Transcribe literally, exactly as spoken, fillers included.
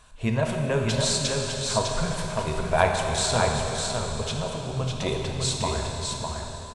He never noticed how perfectly the bags were sewn, but another woman did and smiled.